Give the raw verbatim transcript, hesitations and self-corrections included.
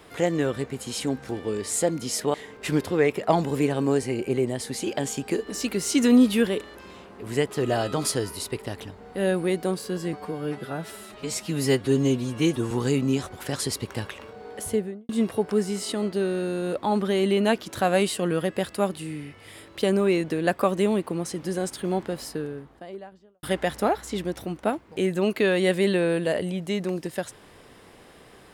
Pleine répétition pour euh, samedi soir. Je me trouve avec Ambre Villermoz et Elena Soucy, ainsi que... Ainsi que Sidonie Duré. Vous êtes la danseuse du spectacle. euh, Oui, danseuse et chorégraphe. Qu'est-ce qui vous a donné l'idée de vous réunir pour faire ce spectacle? C'est venu d'une proposition de Ambre et Elena qui travaillent sur le répertoire du piano et de l'accordéon et comment ces deux instruments peuvent se enfin, élargir leur répertoire, si je ne me trompe pas. Et donc, il euh, y avait le, la, l'idée donc, de faire